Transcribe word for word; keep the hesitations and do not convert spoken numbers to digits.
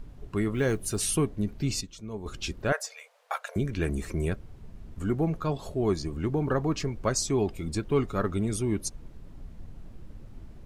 Появляются сотни тысяч новых читателей, а книг для них нет. В любом колхозе, в любом рабочем поселке, где только организуются